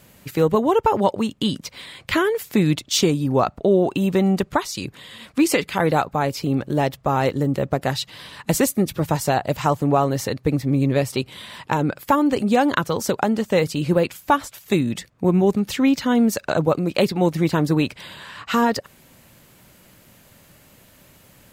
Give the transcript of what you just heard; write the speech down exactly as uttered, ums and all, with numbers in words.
feel, but what about what we eat? Can food cheer you up or even depress you? Research carried out by a team led by Linda Bagash, Assistant Professor of Health and Wellness at Binghamton University, um, found that young adults, so under thirty, who ate fast food, were more than three times, uh, well, ate it more than three times a week, had